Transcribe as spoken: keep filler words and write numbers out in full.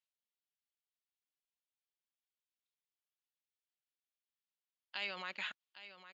أيوه معاكِ حق. أيوه معاكِ